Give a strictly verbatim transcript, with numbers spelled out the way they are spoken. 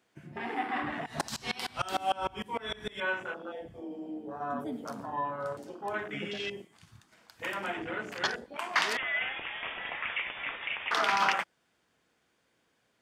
uh, before anything else, I'd like to uh, some more supportive area managers, sir. Yeah. Uh,